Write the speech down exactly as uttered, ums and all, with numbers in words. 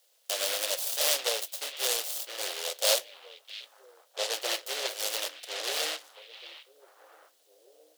And then we're going to sand those two gills smooth, okay? What we're going to do is we're going to glue